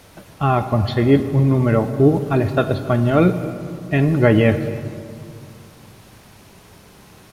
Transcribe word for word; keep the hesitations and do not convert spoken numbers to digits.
Ha aconseguit un número u a l'Estat espanyol en gallec.